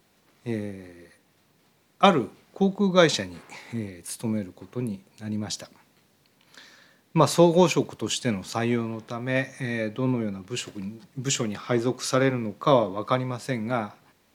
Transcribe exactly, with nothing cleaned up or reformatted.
えー、ある航空会社に、えー、勤めることになりました。まあ、総合職としての採用のため、えー、どのような部署に、部署に配属されるのかは分かりませんが、